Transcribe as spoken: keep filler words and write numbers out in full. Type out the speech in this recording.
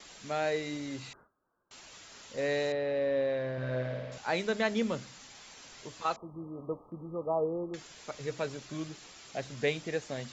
Mas é, ainda me anima o fato de eu conseguir jogar ele, refazer tudo. Acho bem interessante.